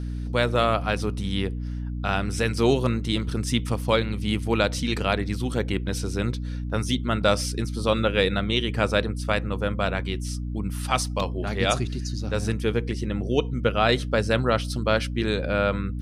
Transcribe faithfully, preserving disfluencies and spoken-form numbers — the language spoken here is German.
Weather, also die ähm, Sensoren, die im Prinzip verfolgen, wie volatil gerade die Suchergebnisse sind, dann sieht man das insbesondere in Amerika seit dem zweiten November, da geht es unfassbar hoch her. Da geht's richtig zur Sache. Da sind wir wirklich in einem roten Bereich, bei SEMrush zum Beispiel, ähm,